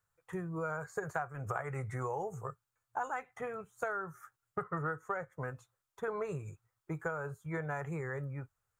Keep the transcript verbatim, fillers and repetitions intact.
to, uh, since I've invited you over, I like to serve refreshments to me because you're not here and you